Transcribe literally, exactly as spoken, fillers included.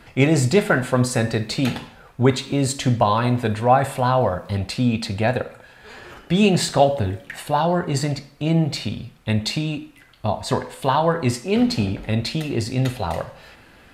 It is different from scented tea, which is to bind the dry flower and tea together. Being sculpted, flower isn't in tea and tea, oh, sorry, flower is in tea and tea is in flower.